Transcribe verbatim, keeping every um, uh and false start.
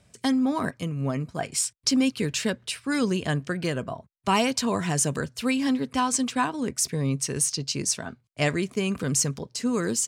and more in one place to make your trip truly unforgettable. Viator has over three hundred thousand travel experiences to choose from. Everything from simple tours